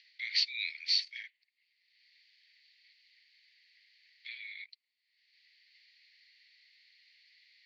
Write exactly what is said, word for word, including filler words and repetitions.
そうなんですね。